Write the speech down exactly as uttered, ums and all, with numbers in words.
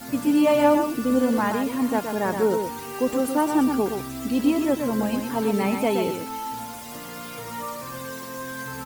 पिटिरियायाव धोरोमारि हान्जाफोराबो गथ'सा सानखौ गिदिर रोखोमै फालिनाय जायो।